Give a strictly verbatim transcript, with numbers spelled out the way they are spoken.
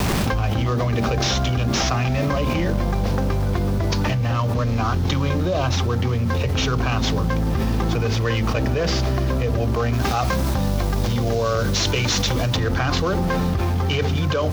Uh, you are going to click Student Sign In right here. And now we're not doing this, we're doing Picture Password. So this is where you click this. It will bring up your space to enter your password. If you don't